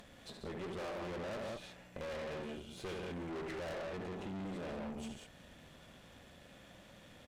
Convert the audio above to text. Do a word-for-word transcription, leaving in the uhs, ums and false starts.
that gives off E M S, and is said to attract entities and